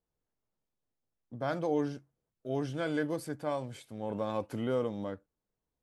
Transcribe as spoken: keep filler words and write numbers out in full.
Ben de orj- orijinal Lego seti almıştım oradan, hatırlıyorum bak.